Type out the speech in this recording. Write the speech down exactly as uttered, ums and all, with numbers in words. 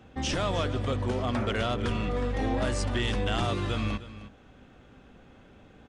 چاوە دبەک و ئەمبرابن و ئەس بێ نابم